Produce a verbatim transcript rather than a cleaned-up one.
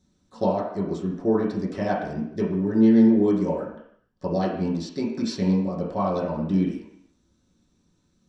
clock, it was reported to the captain that we were nearing the wood yard, the light being distinctly seen by the pilot on duty.